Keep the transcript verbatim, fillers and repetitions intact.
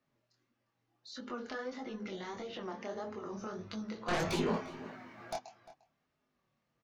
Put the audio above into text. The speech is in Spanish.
Su portada es adintelada y rematada por un frontón decorativo.